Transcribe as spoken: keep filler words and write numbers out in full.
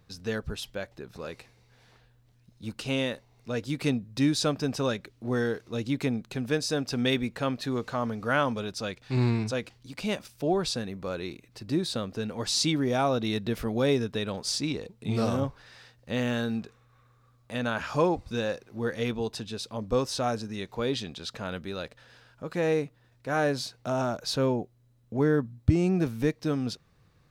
their perspective. Like, you can't, like, you can do something to, like, where, like, you can convince them to maybe come to a common ground, but it's like, mm. it's like, you can't force anybody to do something or see reality a different way that they don't see it, you no. know? And, and I hope that we're able to just, on both sides of the equation, just kind of be like, okay, guys, uh, so we're being the victims